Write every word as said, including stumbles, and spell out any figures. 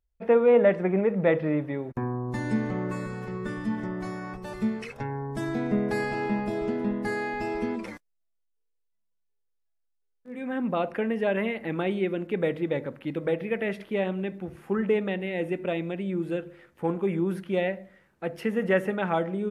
करते हुए let's begin with battery review. Video में हम बात करने जा रहे हैं एम आई ए वन के बैटरी बैकअप की। तो बैटरी का टेस्ट किया है हमने, फुल डे मैंने as a primary user phone को यूज़ किया है अच्छे से, जैसे मैं हार्डली